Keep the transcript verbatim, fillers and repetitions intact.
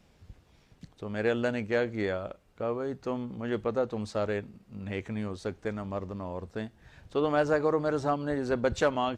तो मेरे अल्लाह ने क्या किया, कहा भाई तुम, मुझे पता तुम सारे नेक नहीं हो सकते, ना मर्द ना औरतें, तो तुम ऐसा करो मेरे सामने जैसे बच्चा माँ